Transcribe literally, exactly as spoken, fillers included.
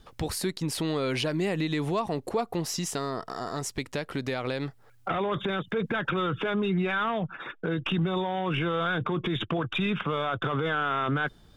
Pour ceux qui ne sont jamais allés les voir, en quoi consiste un, un, un spectacle des Harlem ? Alors, c'est un spectacle familial euh, qui mélange un côté sportif euh, à travers un match